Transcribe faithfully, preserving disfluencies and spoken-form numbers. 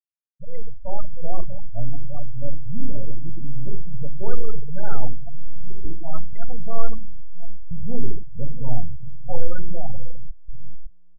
Hey, the thought about that, I want to let you know that you can listen to Oilers Now on Amazon Music dot com. Oilers Now.